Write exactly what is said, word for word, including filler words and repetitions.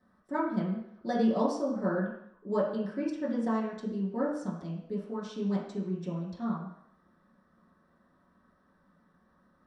From him, Letty also heard what increased her desire to be worth something before she went to rejoin Tom.